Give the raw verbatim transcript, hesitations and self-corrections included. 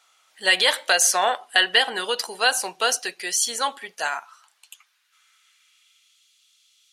La guerre passant, Albert ne retrouva son poste que six ans plus tard.